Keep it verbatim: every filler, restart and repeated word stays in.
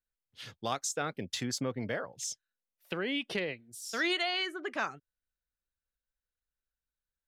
Lock, stock, and two smoking barrels. Three kings. Three days of the con.